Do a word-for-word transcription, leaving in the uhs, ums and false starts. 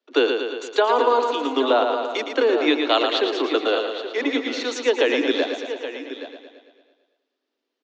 Star വാർസിൽ നിന്നുള്ള ഇത്രയധികം collections ഉണ്ടെന്ന് എനിക്ക് വിശ്വസിക്കാൻ കഴിയുന്നില്ല.